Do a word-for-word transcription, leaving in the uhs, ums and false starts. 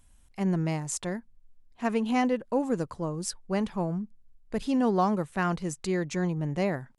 And the master, having handed over the clothes, went home, but he no longer found his dear journeyman there.